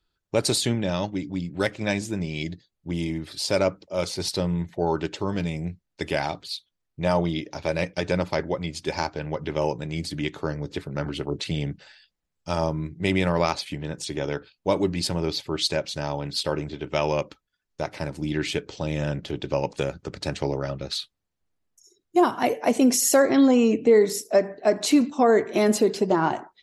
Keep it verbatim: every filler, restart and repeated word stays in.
let's assume now we, we recognize the need. We've set up a system for determining the gaps. Now we have identified what needs to happen, what development needs to be occurring with different members of our team. Um, maybe in our last few minutes together, what would be some of those first steps now in starting to develop that kind of leadership plan to develop the, the potential around us? Yeah, I, I think certainly there's a, a two-part answer to that.